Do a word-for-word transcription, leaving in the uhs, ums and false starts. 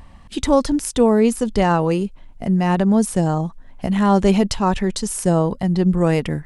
He told him stories of Dowie and Mademoiselle, and how they had taught her to sew and embroider.